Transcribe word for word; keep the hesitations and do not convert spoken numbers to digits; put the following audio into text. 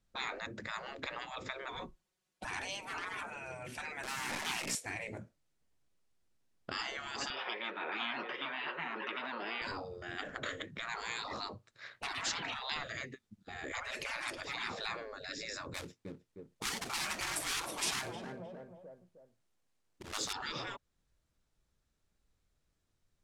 على النت كده، ممكن هو الفيلم ده. تقريبا عمل الفيلم ده اكس تقريبا. ايوه صح كده، ايوه انت كده انت كده معايا ال- كده معايا الخط. لا بشكل الله العيد، العيد الجاي هتبقى فيه افلام لذيذه وكده. بصراحه